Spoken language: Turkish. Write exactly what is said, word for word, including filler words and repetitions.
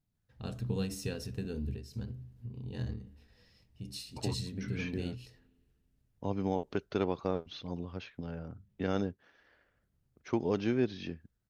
Artık olay siyasete döndü resmen. Yani hiç iç açıcı bir Korkunçmuş durum ya. değil. Abi muhabbetlere bakar mısın Allah aşkına ya? Yani çok acı verici.